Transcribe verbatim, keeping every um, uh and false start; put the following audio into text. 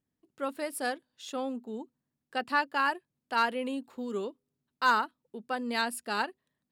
professor Shonku, कथाकार तारिणी खुरो आ उपन्यासकार